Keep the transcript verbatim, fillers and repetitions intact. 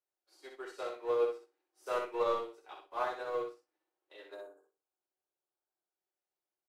super sun globes, sun globes, albinos, and then